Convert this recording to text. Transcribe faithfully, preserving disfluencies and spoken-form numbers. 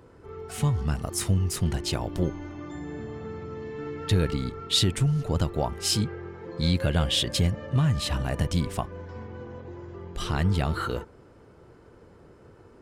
放慢了匆匆的脚步。这里是中国的广西，一个让时间慢下来的地方——盘阳河。